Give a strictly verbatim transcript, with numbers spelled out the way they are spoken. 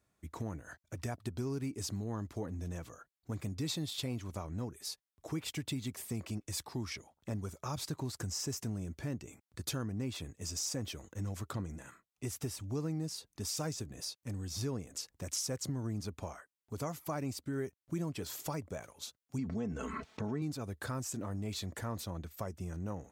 Corner, adaptability is more important than ever. When conditions change without notice, quick strategic thinking is crucial. And with obstacles consistently impending, determination is essential in overcoming them. It's this willingness, decisiveness, and resilience that sets Marines apart. With our fighting spirit, we don't just fight battles, we win them. Marines are the constant our nation counts on to fight the unknown.